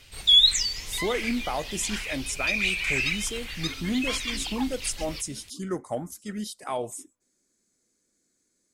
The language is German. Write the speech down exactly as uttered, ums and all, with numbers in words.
Vor ihm baute sich ein zwei Meter Riese mit mindestens hundertzwanzig Kilo Kampfgewicht auf.